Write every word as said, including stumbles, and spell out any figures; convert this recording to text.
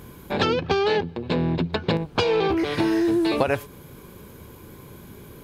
But if